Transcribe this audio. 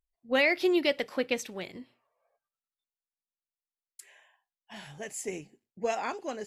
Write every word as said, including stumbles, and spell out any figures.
Where can you get the quickest win? Let's see. Well, I'm going to